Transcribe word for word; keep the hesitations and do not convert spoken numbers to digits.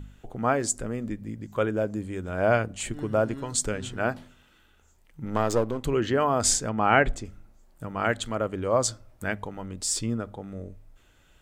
um pouco mais também de, de, de qualidade de vida. É dificuldade uhum, constante, uhum. né? Mas a odontologia é uma, é uma arte, é uma arte maravilhosa, né? Como a medicina, como